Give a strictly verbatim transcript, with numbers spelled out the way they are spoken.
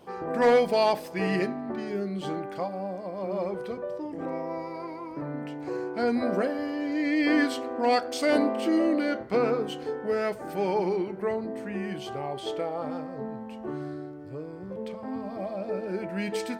drove off the Indians and carved up the land, and raised rocks and junipers where full-grown trees now stand. The tide reached its